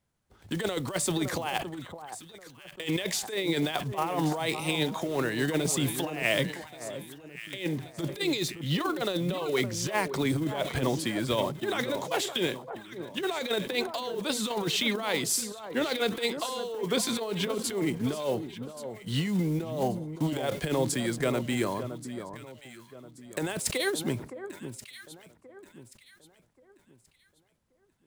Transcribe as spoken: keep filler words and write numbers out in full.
You're going to aggressively clap. And next thing in that bottom right-hand corner, you're going to see flag. And the thing is, you're going to know exactly who that penalty is on. You're not going to question it. You're not going to think, oh, this is on Rashee Rice. You're not going to think, oh, this is on Joe Thuney. No, you know who that penalty is going to be on. And that scares me.